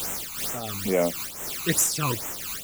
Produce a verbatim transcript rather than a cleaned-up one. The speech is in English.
Um, yeah. It's so